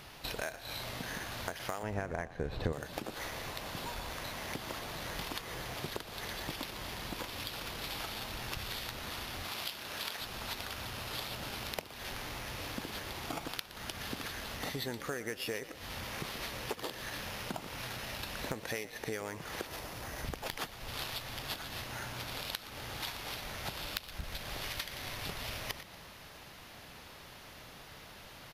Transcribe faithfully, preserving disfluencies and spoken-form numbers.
Yes. I finally have access to her. She's in pretty good shape. Some paint's peeling.